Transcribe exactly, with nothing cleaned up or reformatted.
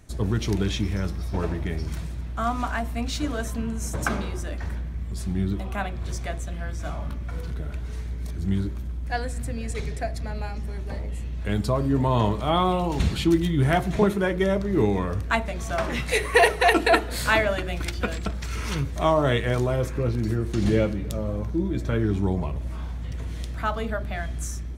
A ritual that she has before every game? Um, I think she listens to music. Listen to music? And kind of just gets in her zone. Okay. Is music? I listen to music and touch my mom for advice. And talk to your mom. Oh, should we give you half a point for that, Gabby, or? I think so. I really think we should. All right, and last question here for Gabby. Uh, who is Tiger's role model? Probably her parents.